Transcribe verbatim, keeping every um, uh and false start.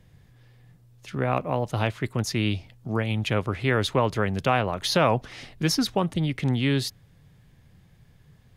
throughout all of the high frequency range over here as well during the dialogue. So this is one thing you can use